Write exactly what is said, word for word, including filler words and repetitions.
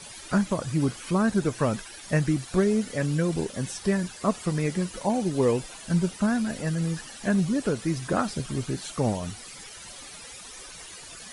I thought he would fly to the front and be brave and noble and stand up for me against all the world and defy my enemies and wither these gossips with his scorn.